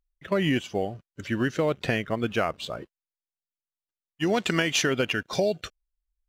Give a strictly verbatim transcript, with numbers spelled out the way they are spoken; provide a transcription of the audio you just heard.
Quite useful if you refill a tank on the job site. You want to make sure that your cold